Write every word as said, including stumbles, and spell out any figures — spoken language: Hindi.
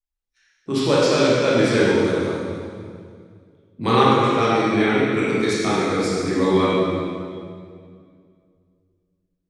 तो उसको अच्छा लगता है विषय होकर का मना प्रतिष्ठान इंद्रियाणि प्रकृतिस्थान कर सकती भगवान